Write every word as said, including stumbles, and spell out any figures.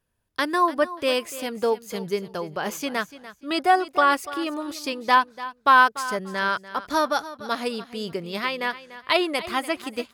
ꯑꯅꯧꯕ ꯇꯦꯛꯁ ꯁꯦꯝꯗꯣꯛ ꯁꯦꯝꯖꯤꯟ ꯇꯧꯕ ꯑꯁꯤꯅ ꯃꯤꯗꯜ ꯀ꯭ꯂꯥꯁꯀꯤ ꯏꯃꯨꯡꯁꯤꯡꯗ ꯄꯥꯛ ꯁꯟꯅ ꯑꯐꯕ ꯃꯍꯩ ꯄꯤꯒꯅꯤ ꯍꯥꯏꯅ ꯑꯩꯅ ꯊꯥꯖꯈꯤꯗꯦ꯫